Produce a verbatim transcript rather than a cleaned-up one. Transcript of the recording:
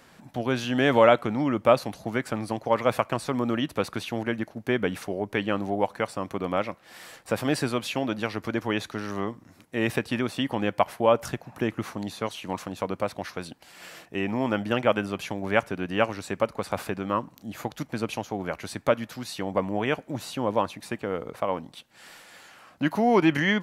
Pour résumer, voilà que nous, le pass, on trouvait que ça nous encouragerait à faire qu'un seul monolithe, parce que si on voulait le découper, bah, il faut repayer un nouveau worker, c'est un peu dommage. Ça fermait ces options de dire je peux déployer ce que je veux, et cette idée aussi qu'on est parfois très couplé avec le fournisseur, suivant le fournisseur de pass qu'on choisit. Et nous, on aime bien garder des options ouvertes et de dire je ne sais pas de quoi sera fait demain, il faut que toutes mes options soient ouvertes. Je ne sais pas du tout si on va mourir ou si on va avoir un succès pharaonique. Du coup, au début,